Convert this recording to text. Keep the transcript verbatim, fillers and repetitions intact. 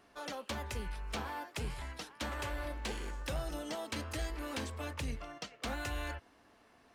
Solo pa' ti, pa' ti, pa' ti. Todo lo que tengo es pa' ti.